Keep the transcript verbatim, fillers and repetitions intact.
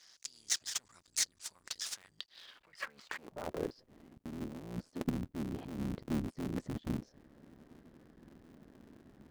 These, Mister Robinson informed his friend, were three street robbers, and they will all certainly be hanged in the ensuing sessions.